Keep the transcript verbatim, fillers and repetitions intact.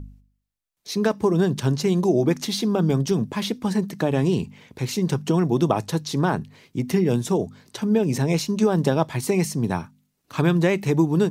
싱가포르는 전체 인구 오백칠십만 명 중 팔십 퍼센트가량이 백신 접종을 모두 마쳤지만 이틀 연속 천 명 이상의 신규 환자가 발생했습니다. 감염자의 대부분은